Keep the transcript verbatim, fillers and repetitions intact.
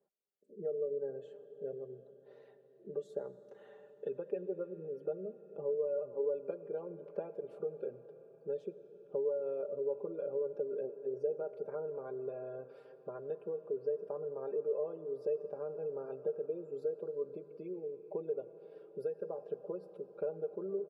يلا بينا يا باشا، يلا بينا. بص يا عم، الباك اند ده بالنسبه لنا هو هو الباك جراوند بتاعت الفرونت اند، ماشي. هو هو كل هو انت ازاي بقى بتتعامل مع ال مع النتورك، وازاي تتعامل مع الاي بي اي، وازاي تتعامل مع الداتابيز، وازاي تربط دي بدي وكل ده، وازاي تبعت ريكويست والكلام ده كله.